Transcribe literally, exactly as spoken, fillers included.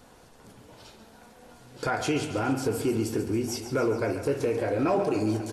ca acești bani să fie distribuiți la localitățile care n-au primit